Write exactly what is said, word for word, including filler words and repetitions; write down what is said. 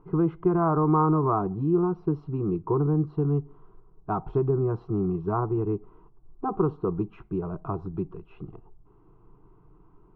veškerá románová díla se svými konvencemi a předem jasnými závěry naprosto vyčpěle a zbytečně.